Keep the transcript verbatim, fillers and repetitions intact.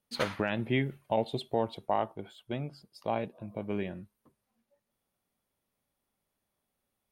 of Grandview also sports a park with swings, slide and pavilion.